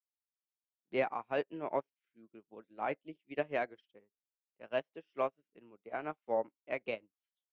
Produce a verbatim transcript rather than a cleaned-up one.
Der erhaltene Ostflügel wurde leidlich wiederhergestellt, der Rest des Schlosses in moderner Form ergänzt.